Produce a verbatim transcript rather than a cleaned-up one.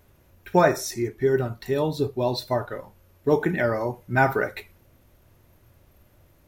Twice he appeared on "Tales of Wells Fargo", "Broken Arrow", "Maverick".